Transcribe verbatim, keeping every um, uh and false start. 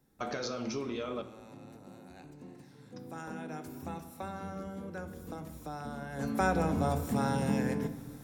A casa amb Júlia, la... Fa da fa fa da fa fa fa da fa fa